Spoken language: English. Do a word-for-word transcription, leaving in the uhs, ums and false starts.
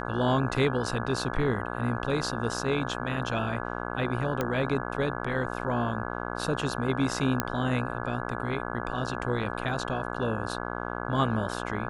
The long tables had disappeared, and in place of the sage magi, I beheld a ragged, threadbare throng, such as may be seen plying about the great repository of cast-off clothes, Monmouth Street,